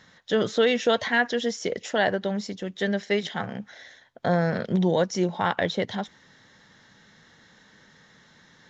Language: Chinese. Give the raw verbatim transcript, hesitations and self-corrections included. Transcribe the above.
就所以说他就是写出来的东西就真的非常嗯逻辑化，而且他